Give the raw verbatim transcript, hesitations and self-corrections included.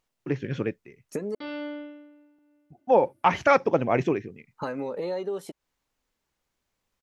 ですよね、それって。全然もう明日とかでもありそうですよね。はい、もう エーアイ 同士